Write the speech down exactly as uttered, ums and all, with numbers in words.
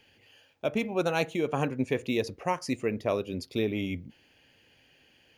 Uh, people with an I Q of one hundred fifty as a proxy for intelligence clearly